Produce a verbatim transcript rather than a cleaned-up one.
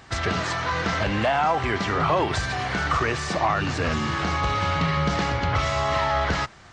And now, here's your host, Chris Arnzen.